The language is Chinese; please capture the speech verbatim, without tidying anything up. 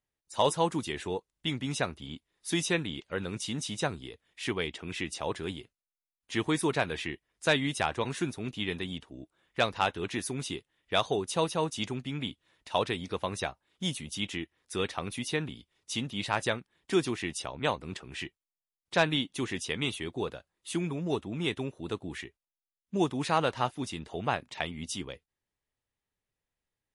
曹操注解说：并兵向敌，虽千里而能擒其将也，是谓成事巧者也。指挥作战的事，在于假装顺从敌人的意图，让他得志松懈，然后悄悄集中兵力，朝着一个方向一举击之，则长驱千里，擒敌杀将，这就是巧妙能成事。战例就是前面学过的匈奴冒毒灭东胡的故事。冒毒杀了他父亲头曼单于继位。